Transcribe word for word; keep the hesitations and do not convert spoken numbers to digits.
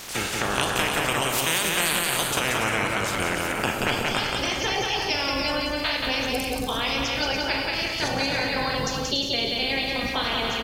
Compliance really quickly, so we are going to keep it very compliant.